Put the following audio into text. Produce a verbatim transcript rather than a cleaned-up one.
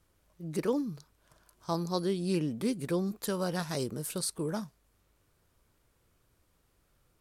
Grunn, han hadde gyldig grunn til å være heime fra skolen.